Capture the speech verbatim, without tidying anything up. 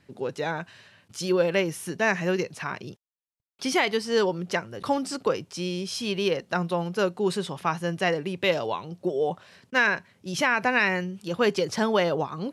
国家极为类似，但还是有点差异。接下来就是我们讲的空之轨迹系列当中这个故事所发生在的利贝尔王国，那以下当然也会简称为王